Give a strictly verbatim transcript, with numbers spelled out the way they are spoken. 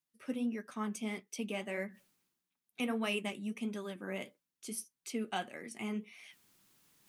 putting your content together in a way that you can deliver it just to others. And